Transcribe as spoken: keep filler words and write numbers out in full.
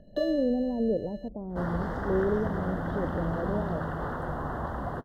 พรุ่งนี้มันวันหยุดราชการนะรู้หรือยังหยุดแล้วด้วย